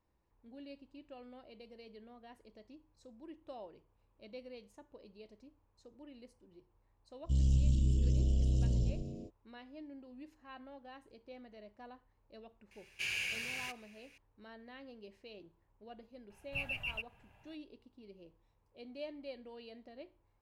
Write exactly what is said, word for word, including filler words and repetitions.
ngu lekki ki tolno e degré ji nogas e tati so ɓuri towde e degré ji sappo e jeetati so ɓuri lesɗude so waktu jeeɗiɗi joni e subaka he ma hendu ndu wif ha nogas e temedere kala e waktu fof e ñalawma he ma nangue ngue feeñ wada hendu seeɗa ha waktu joyi e kikiɗe he e nden nde ndo yentere